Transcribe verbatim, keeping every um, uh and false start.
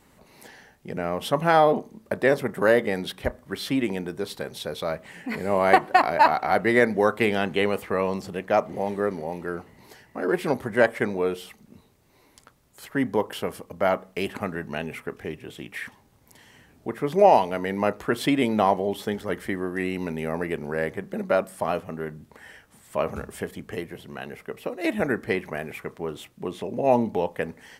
You know, somehow A Dance with Dragons kept receding into distance as I, you know, I, I, I began working on Game of Thrones, and it got longer and longer. My original projection was three books of about eight hundred manuscript pages each, which was long. I mean, my preceding novels, things like Fever Dream and The Armageddon Rag, had been about five hundred, five hundred fifty pages of manuscript. So an eight hundred page manuscript was, was a long book, and